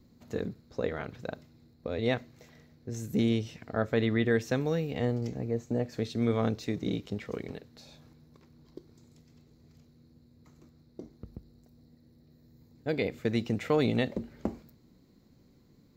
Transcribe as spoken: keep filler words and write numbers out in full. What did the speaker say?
to play around with that. But yeah, this is the R F I D reader assembly, and I guess next we should move on to the control unit. Okay, for the control unit,